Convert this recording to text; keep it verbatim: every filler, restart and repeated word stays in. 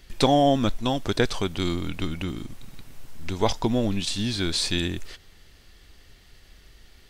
Temps maintenant peut-être de, de, de, de voir comment on utilise ces,